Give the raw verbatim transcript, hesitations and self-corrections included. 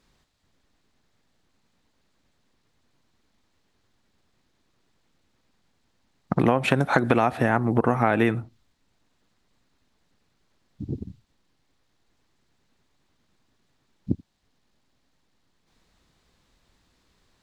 اللي هو مش هنضحك بالعافية يا عم، بالراحة علينا.